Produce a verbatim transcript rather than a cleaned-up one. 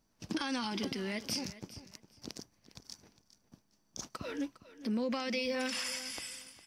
I know how to do it. Got the mobile data.